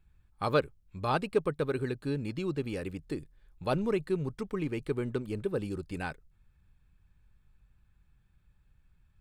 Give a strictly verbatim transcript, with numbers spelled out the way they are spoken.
அவர் பாதிக்கப்பட்டவர்களுக்கு நிதியுதவி அறிவித்து, வன்முறைக்கு முற்றுப்புள்ளி வைக்க வேண்டும் என்று வலியுறுத்தினார்.